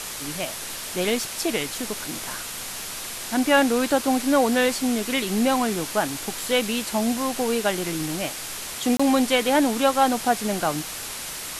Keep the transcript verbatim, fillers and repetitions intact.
위해 내일 십칠일 출국합니다. 한편 로이터 통신은 오늘 십육일 익명을 요구한 복수의 미 정부 고위 관리를 인용해 중국 문제에 대한 우려가 높아지는 가운데